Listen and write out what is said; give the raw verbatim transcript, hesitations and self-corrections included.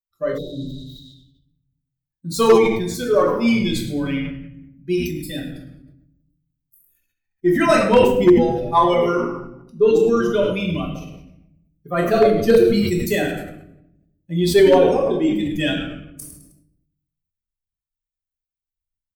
Christ Jesus. And so we consider our theme this morning, be content. If you're like most people, however, those words don't mean much. If I tell you just be content, and you say, well, I love to be content.